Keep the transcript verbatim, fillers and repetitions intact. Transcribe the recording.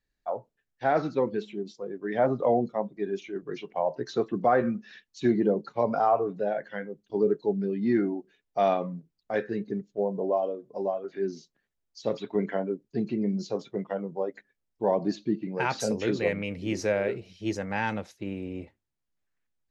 has its own history of slavery, has its own complicated history of racial politics. So for Biden to, you know, come out of that kind of political milieu, um, I think informed a lot of a lot of his subsequent kind of thinking and the subsequent kind of, like, broadly speaking, like, absolutely. I mean, he's a he's a man of the